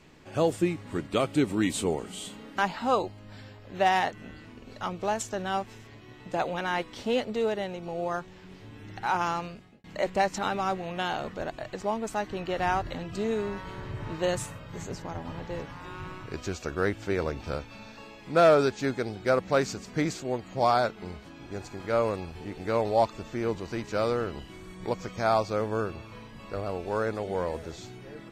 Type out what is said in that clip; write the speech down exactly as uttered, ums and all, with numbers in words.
healthy, productive resource. I hope that I'm blessed enough that when I can't do it anymore, um, at that time I will know. But as long as I can get out and do this, this is what I want to do. It's just a great feeling to know that you can got a place that's peaceful and quiet, and you can go and you can go and walk the fields with each other and look the cows over and don't have a worry in the world. Just